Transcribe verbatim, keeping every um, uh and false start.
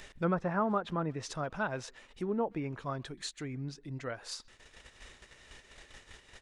No matter how much money this type has, he will not be inclined to extremes in dress.